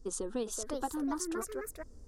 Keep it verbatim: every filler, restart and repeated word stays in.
is a risk, but I must drop.